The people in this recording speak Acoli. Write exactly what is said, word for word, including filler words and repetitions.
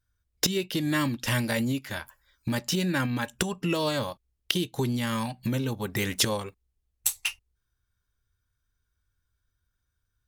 tye ki nam Tanganyika ma tye nam matut loyo ki kunyango me lobo del col.